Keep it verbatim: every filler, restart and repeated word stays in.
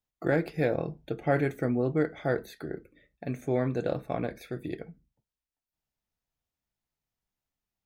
Greg Hill departed from Wilbert Hart's group and formed the Delphonics Revue.